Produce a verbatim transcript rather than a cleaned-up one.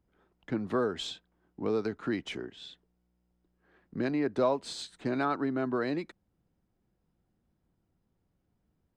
converse with other creatures. Many adults cannot remember any